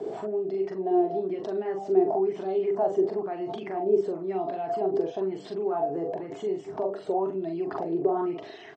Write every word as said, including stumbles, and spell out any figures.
fundit në lindjet të mesme ku Izraeli tha se trupat e tij kanë nisur një operacion të shënjëstruar dhe preciz toksor në jug të Libanit